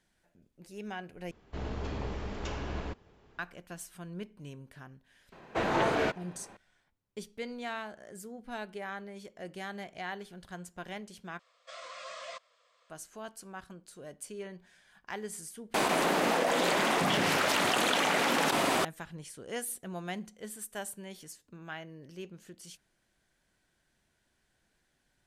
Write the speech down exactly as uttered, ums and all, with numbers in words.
jemand oder etwas von mitnehmen kann. Und ich bin ja super gerne, äh, gerne ehrlich und transparent. Ich mag was vorzumachen, zu erzählen. Alles ist super. Einfach nicht so ist. Im Moment ist es das nicht. Es, mein Leben fühlt sich